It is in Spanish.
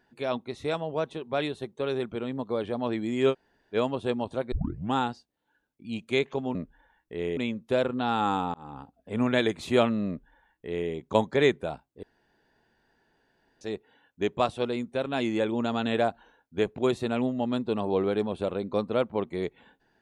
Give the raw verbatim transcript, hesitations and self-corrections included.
que aunque seamos varios sectores del peronismo que vayamos divididos, le vamos a demostrar que más y que es como un, eh, una interna en una elección eh, concreta. De paso a la interna y de alguna manera después en algún momento nos volveremos a reencontrar porque